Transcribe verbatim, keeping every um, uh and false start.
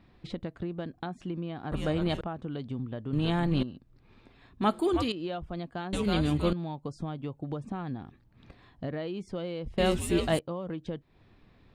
takriban asilimia arobaini ya pato la jumla duniani. Makundi ya wafanyakazi ni miongoni mwa wakosoaji wakubwa sana. Rais wa A F L C I O Richard